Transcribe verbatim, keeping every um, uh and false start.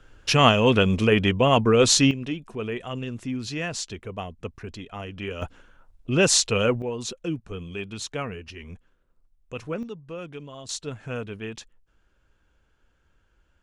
Child and Lady Barbara seemed equally unenthusiastic about the pretty idea. Lester was openly discouraging. But when the burgomaster heard of it,